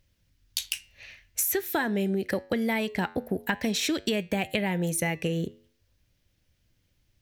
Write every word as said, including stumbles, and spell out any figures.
Siffa mai miƙaƙƙun layuka uku akan shuɗiyar da'ira mai zagaye.